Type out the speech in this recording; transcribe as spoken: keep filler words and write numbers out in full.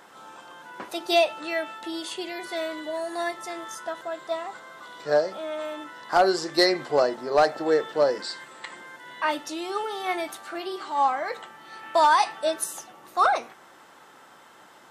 to get your pea shooters and walnuts and stuff like that. Okay. And how does the game play? Do you like the way it plays? I do, and it's pretty hard, but it's fun.